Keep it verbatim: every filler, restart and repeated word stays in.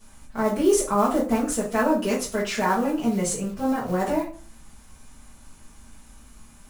Are these all the thanks a fellow gets for traveling in this inclement weather?